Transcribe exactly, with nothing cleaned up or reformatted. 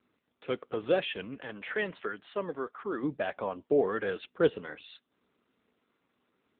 took possession and transferred some of her crew back on board as prisoners.